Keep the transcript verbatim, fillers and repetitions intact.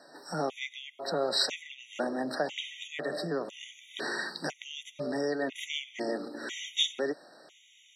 Uh, so and in fact, quite a few of them, male and female, very